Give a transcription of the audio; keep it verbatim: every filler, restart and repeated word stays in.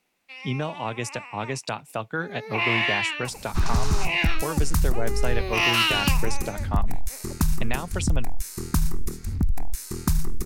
Email August at august dot felker at ogilvy dash brisk dot com or visit their website at ogilvy dash brisk dot com. And now for some